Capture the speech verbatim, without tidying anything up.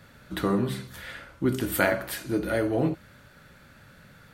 terms with the fact that I won't